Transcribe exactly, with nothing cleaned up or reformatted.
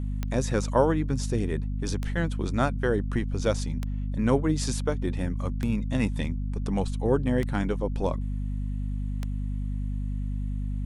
As has already been stated, his appearance was not very prepossessing, and nobody suspected him of being anything but the most ordinary kind of a plug.